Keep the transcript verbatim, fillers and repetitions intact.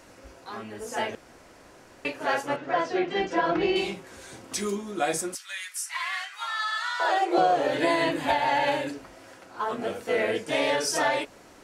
On the second class, my professor did tell me two license plates and one wooden head. On the third day of psych